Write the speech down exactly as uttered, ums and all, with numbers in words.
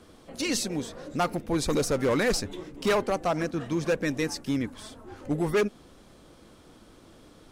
na composição dessa violência, que é o tratamento dos dependentes químicos. O governo